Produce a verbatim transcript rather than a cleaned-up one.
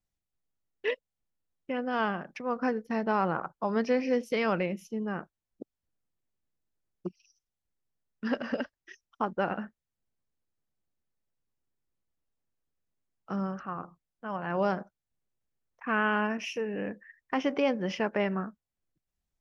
天呐，这么快就猜到了，我们真是心有灵犀呢。好的，嗯，好，那我来问，它是它是电子设备吗？